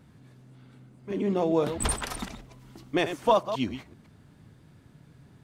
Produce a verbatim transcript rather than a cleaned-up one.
Man, you know what? Man, fuck you.